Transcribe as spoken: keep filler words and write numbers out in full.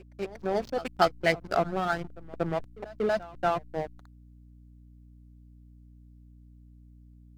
It can also be calculated online from the modular star formula.